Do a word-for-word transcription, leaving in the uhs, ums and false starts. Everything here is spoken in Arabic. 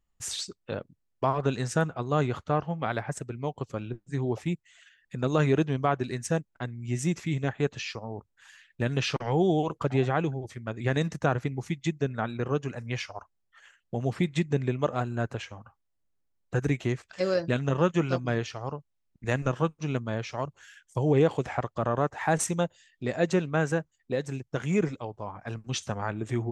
س- بعض الإنسان الله يختارهم على حسب الموقف الذي هو فيه. إن الله يريد من بعض الإنسان أن يزيد فيه ناحية الشعور، لأن الشعور قد يجعله في ماذا، يعني أنت تعرفين مفيد جدا للرجل أن يشعر، ومفيد جدا للمرأة أن لا تشعر. تدري كيف؟ ايوه لأن الرجل لما طبعا. يشعر لأن الرجل لما يشعر فهو يأخذ حر- قرارات حاسمة لأجل ماذا؟ لأجل تغيير الأوضاع المجتمع الذي هو